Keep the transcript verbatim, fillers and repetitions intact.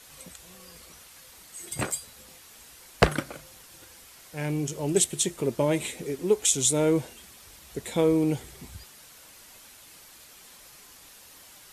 And on this particular bike it looks as though the cone